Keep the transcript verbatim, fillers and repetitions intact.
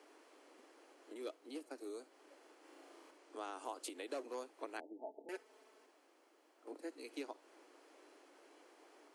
nhựa nhiếc các thứ ấy. Và họ chỉ lấy đồng thôi, còn lại thì họ cũng hết, cũng hết những cái kia họ